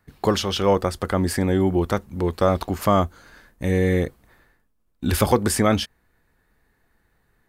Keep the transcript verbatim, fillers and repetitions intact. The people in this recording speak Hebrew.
כל שרשראות האספקה מסין היו באותה, באותה תקופה, לפחות בסימן ש...